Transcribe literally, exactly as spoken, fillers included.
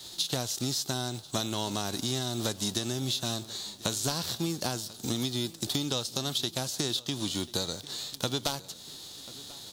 کس نیستن و نامرئی ان و دیده نمیشن و زخمی از میدونید تو این داستان هم شکست عشقی وجود داره و به بعد